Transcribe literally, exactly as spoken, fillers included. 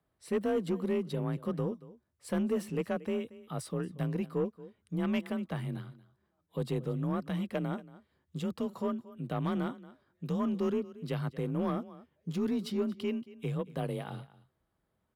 ᱥᱮᱫᱟᱭ ᱡᱩᱜᱽᱨᱮ ᱡᱟᱣᱟᱭ ᱠᱚᱫᱚ ᱥᱟᱸᱫᱮᱥ ᱞᱮᱠᱟᱛᱮ ᱟᱥᱚᱞ ᱰᱟᱹᱝᱨᱤ ᱠᱚ ᱧᱟᱢᱮ ᱠᱟᱱ ᱛᱟᱦᱮᱱᱟ᱾ ᱚᱡᱮ ᱫᱚ ᱱᱚᱣᱟ ᱛᱟᱦᱮᱸ ᱠᱟᱱᱟ ᱡᱚᱛᱚ ᱠᱷᱚᱱ ᱫᱟᱢᱟᱱᱟᱜ ᱫᱷᱚᱱ ᱫᱩᱨᱤᱵᱽ ᱡᱟᱦᱟᱸᱛᱮ ᱱᱚᱣᱟ ᱡᱩᱨᱤ ᱡᱤᱭᱚᱱ ᱠᱤᱱ ᱮᱦᱚᱵ ᱫᱟᱲᱮᱭᱟᱜᱼᱟ᱾